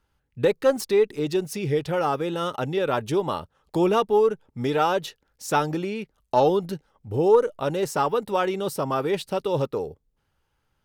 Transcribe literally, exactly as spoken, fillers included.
Deccan state agency હેઠળ આવેલાં અન્ય રાજ્યોમાં કોલ્હાપુર, મિરાજ, સાંગલી, ઔંધ, ભોર અને સાવંતવાડીનો સમાવેશ થતો હતો.